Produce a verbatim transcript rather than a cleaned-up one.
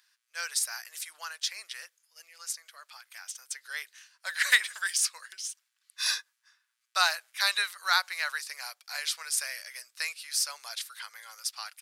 notice that. And if you want to change it, well, then you're listening to our podcast. That's a great, a great resource. But kind of wrapping everything up, I just want to say, again, thank you so much for coming on this podcast.